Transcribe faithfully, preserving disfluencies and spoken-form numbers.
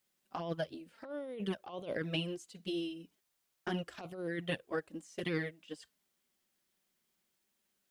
all that you've heard, all that remains to be uncovered or considered, just